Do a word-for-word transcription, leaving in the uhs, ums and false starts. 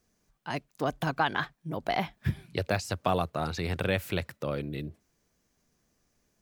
tuo takana nopea. Ja tässä palataan siihen reflektoinnin